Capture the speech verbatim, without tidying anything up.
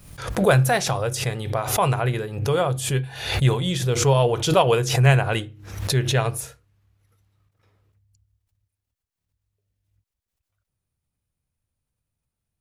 不管再少的钱你把它放哪里的，你都要去有意识的说、哦、我知道我的钱在哪里，就是这样子。